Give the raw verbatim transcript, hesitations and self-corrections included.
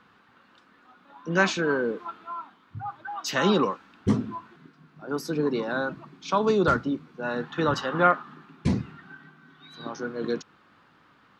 应该是前一轮。马修斯这个点稍微有点低，再推到前边。冯绍顺这个